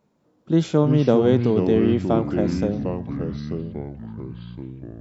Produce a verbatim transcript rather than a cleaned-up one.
please show me the way to Dairy Farm Crescent